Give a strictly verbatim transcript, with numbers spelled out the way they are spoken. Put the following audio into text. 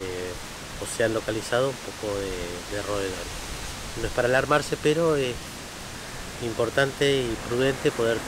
eh, o se han localizado un poco de, de roedores. No es para alarmarse, pero es importante y prudente poder